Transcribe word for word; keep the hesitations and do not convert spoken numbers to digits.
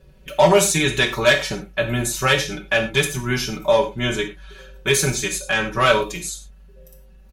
It oversees the collection, administration, and distribution of music licenses and royalties.